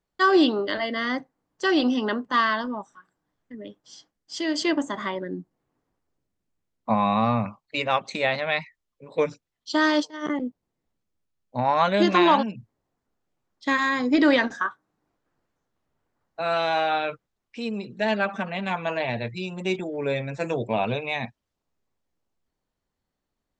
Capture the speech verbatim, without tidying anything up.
เจ้าหญิงอะไรนะเจ้าหญิงแห่งน้ำตาแล้วบอกค่ะใช่ไหมชื่อชื่อภาษาไทยมันอ๋อ Queen of Tears ใช่ไหมคุณคุณใช่ใช่อ๋อเรื่องนั้น พี่ต้องลองใช่พี่ดูยังคะเอ่อพี่มีได้รับคำแนะนำมาแหละแต่พี่ไม่ได้ดูเลยมันสนุกเหรอเรื่องเนี้ย